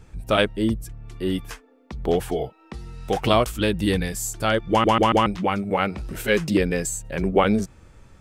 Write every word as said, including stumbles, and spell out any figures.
type eight eight four four. For Cloudflare D N S, type one one one one one preferred D N S and one